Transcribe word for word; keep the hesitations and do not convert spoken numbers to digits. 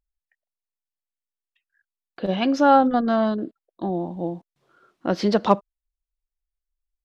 그 행사하면은 어 어. 아 진짜 밥